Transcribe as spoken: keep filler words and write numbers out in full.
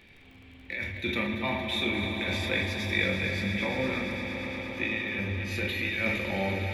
Ett av de absolut bästa existerande exemplaren. Det är certifierat av